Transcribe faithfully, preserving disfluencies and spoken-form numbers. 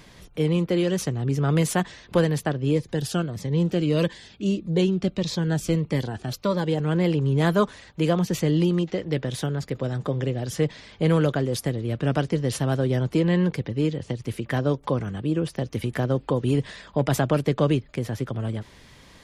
En interiores, en la misma mesa, pueden estar diez personas en interior y veinte personas en terrazas. Todavía no han eliminado, digamos, ese límite de personas que puedan congregarse en un local de hostelería. Pero a partir del sábado ya no tienen que pedir certificado coronavirus, certificado COVID o pasaporte COVID, que es así como lo llaman.